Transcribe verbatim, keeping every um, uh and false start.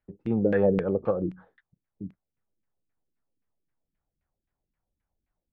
ستين بقى يعني اللقاء.